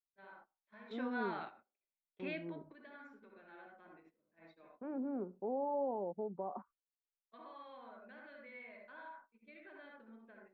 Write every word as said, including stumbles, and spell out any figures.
が、最初うん。は、うんうん。K-POP ダンスとか習ったんですよ、最初。うんうん。おー、本場。ああ、なので、あ、いけるかなと思ったんです